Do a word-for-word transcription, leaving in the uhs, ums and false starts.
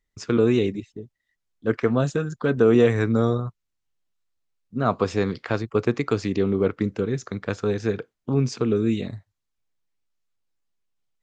un solo día y dice, lo que más haces cuando viajes, no. No, pues en el caso hipotético sí iría a un lugar pintoresco en caso de ser un solo día.